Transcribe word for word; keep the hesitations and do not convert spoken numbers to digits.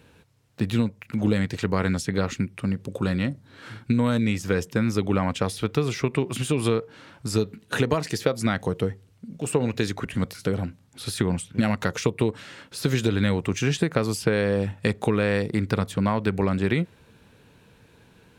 един от големите хлебари на сегашното ни поколение, но е неизвестен за голяма част от света, защото в смисъл за, за хлебарския свят знае кой той. Особено тези, които имат Инстаграм, със сигурност. Няма как, защото сте виждали неговото училище, казва се Еколе Интернационал де Боланджери.